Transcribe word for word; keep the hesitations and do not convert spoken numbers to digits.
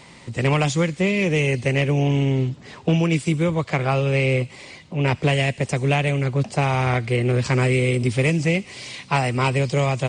Tenemos la suerte de tener un, un municipio pues cargado de unas playas espectaculares, una costa que no deja a nadie indiferente, además de otros atractivos